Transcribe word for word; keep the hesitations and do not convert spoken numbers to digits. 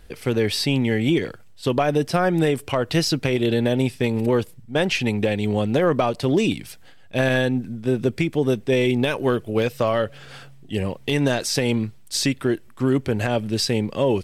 for their senior year. So by the time they've participated in anything worth mentioning to anyone, they're about to leave. And the the people that they network with are, you know, in that same secret group and have the same oath.